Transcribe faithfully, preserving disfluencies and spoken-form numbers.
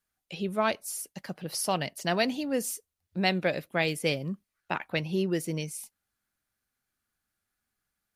he writes a couple of sonnets. Now, when he was a member of Gray's Inn, back when he was in his